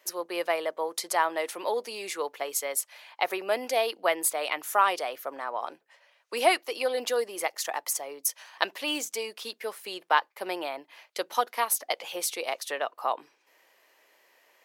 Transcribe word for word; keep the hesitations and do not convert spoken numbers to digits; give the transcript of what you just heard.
will be available to download from all the usual places every Monday, Wednesday and Friday from now on. We hope that you'll enjoy these extra episodes, and please do keep your feedback coming in to podcast at history extra dot com.